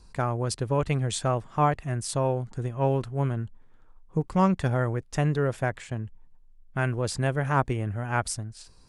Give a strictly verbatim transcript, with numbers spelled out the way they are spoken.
Kao was devoting herself heart and soul to the old woman, who clung to her with tender affection, and was never happy in her absence.